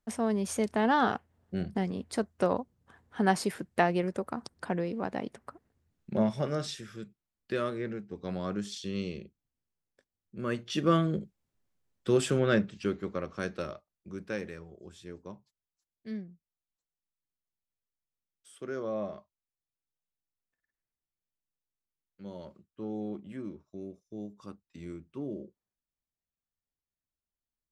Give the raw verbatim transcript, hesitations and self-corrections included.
そうにしてたら、うん。何ちょっと話振ってあげるとか、軽い話題とか。まあ話振ってあげるとかもあるし、まあ一番どうしようもないって状況から変えた具体例を教えようか。うん。それは、まあどういう方法かっていうと、